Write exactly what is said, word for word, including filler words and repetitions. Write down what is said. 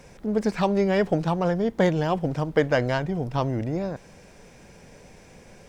มันจะทำยังไงผมทำอะไรไม่เป็นแล้วผมทำเป็นแต่งานที่ผมทำอยู่เนี่ย